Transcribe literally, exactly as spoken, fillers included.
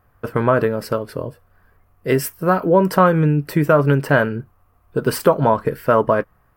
worth reminding ourselves of is that one time in two thousand ten that the stock market fell by